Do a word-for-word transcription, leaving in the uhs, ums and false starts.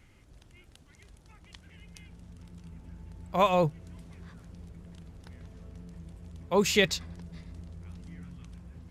Uh-oh. Oh, shit.